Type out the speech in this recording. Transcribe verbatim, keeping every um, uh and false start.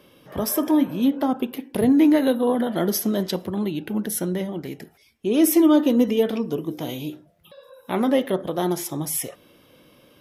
ప్రస్తుతం ఈ టాపిక్ ట్రెండింగ్గా కూడా నడుస్తుందని చెప్పడంలో ఎటువంటి సందేహం లేదు. ఏ సినిమాకి ఎన్ని థియేటర్లు దొరుకుతాయి అన్నదే ఇక్కడ ప్రధాన సమస్య.